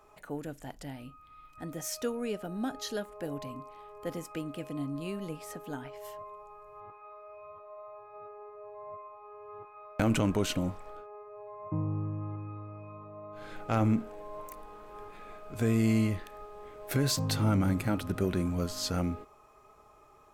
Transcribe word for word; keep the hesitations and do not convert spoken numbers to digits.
record of that day and the story of a much-loved building that has been given a new lease of life. I'm John Bushnell. Um, the first time I encountered the building was um,